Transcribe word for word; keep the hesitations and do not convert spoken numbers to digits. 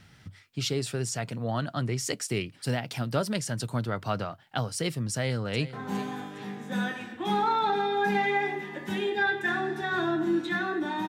He shaves for the second one on day sixty. So that count does make sense according to Rav Pada. Elo Seifim Sayele.